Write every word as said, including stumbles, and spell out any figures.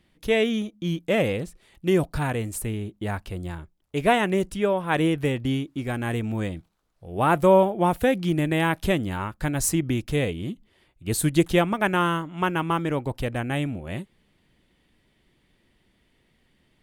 K E S nĩyo currency ya Kenya. Igayanĩtio harĩ thendi igana rĩmwe. Watho wa bengi nene ya Kenya kana C B K gĩcunjĩ kĩa magana mana ma mĩrongo kenda na ĩmwe